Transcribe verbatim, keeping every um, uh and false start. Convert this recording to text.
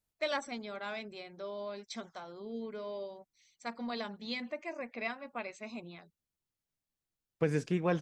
de la señora vendiendo el chontaduro, o sea, como el ambiente que recrean me parece genial. Pues es que igual